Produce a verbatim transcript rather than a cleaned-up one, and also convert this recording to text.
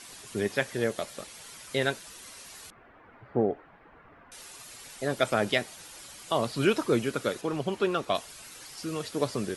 めちゃくちゃ良かった。え、なんか、そう。え、なんかさ、ギャああ、そう、住宅街、住宅街。これも本当になんか、普通の人が住んでる。